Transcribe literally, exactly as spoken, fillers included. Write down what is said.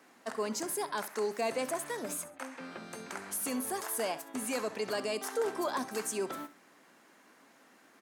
Закончился, а втулка опять осталась. Сенсация! Зева предлагает втулку Aquatube.